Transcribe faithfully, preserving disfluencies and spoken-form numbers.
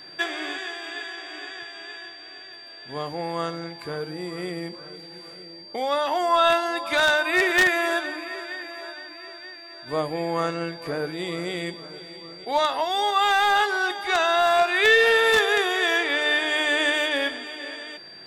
وهو الكريم وهو الكريم وهو الكريم وهو الكريم